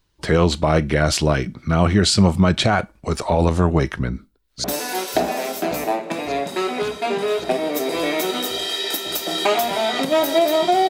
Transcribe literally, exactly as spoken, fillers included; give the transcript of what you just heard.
Tales by Gaslight. Now here's some of my chat with Oliver Wakeman.